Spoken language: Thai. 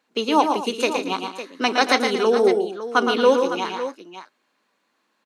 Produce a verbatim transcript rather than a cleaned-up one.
ปีที่หกปีที่เจ็ดอย่างเงี้ยมันก็จะมีลูกพอมีลูกอย่างเงี้ย